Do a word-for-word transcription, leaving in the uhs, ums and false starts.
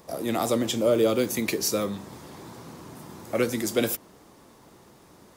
You know, as I mentioned earlier, I don't think it's um, I don't think it's beneficial.